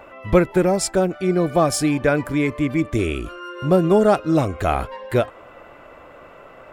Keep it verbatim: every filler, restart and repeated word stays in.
berteraskan inovasi dan kreativiti, mengorak langkah ke